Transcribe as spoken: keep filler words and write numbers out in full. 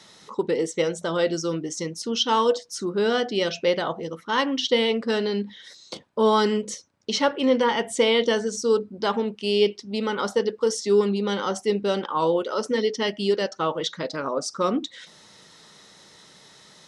Gruppe ist, wer uns da heute so ein bisschen zuschaut, zuhört, die ja später auch ihre Fragen stellen können. Und ich habe Ihnen da erzählt, dass es so darum geht, wie man aus der Depression, wie man aus dem Burnout, aus einer Lethargie oder Traurigkeit herauskommt.